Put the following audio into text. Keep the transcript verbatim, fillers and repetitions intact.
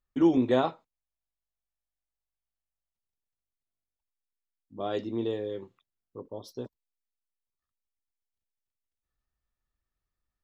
Lunga? Vai, dimmi le proposte.